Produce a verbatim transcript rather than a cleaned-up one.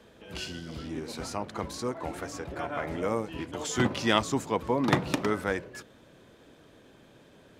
qui se sentent comme ça, qu'on fait cette campagne-là. Et pour ceux qui en souffrent pas, mais qui peuvent être